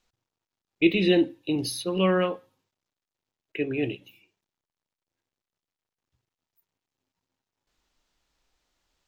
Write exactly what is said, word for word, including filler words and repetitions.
It is an insular community.